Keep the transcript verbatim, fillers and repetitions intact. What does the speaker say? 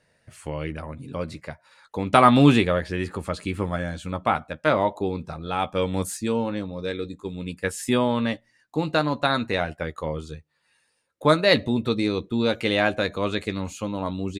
fuori da ogni logica. Conta la musica, perché se il disco fa schifo non vai da nessuna parte, però conta la promozione, un modello di comunicazione, contano tante altre cose. Quando è il punto di rottura che le altre cose che non sono la musica